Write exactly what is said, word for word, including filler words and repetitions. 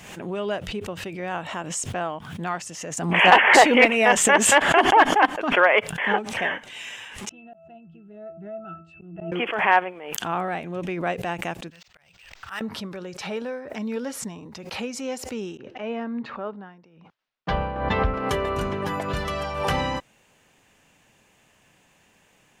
We'll let people figure out how to spell narcissism without too many S's. That's right. Okay. Tina, thank you very, very much. We'll thank you for having me. All right, and we'll be right back after this break. I'm Kimberly Taylor, and you're listening to K Z S B A M twelve ninety.